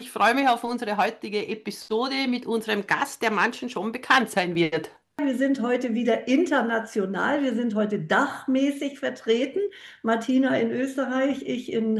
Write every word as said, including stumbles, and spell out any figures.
Ich freue mich auf unsere heutige Episode mit unserem Gast, der manchen schon bekannt sein wird. Wir sind heute wieder international, wir sind heute dachmäßig vertreten. Martina in Österreich, ich in